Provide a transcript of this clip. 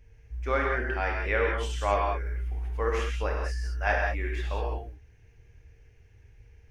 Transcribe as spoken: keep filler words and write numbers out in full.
Joyner tied Darryl Strawberry for first place in that year's home